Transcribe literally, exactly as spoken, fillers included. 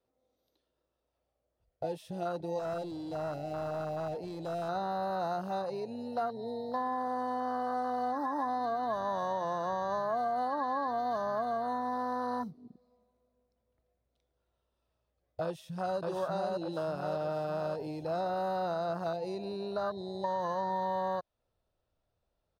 أشهد أن لا إله إلا الله أشهد أن لا إله إلا الله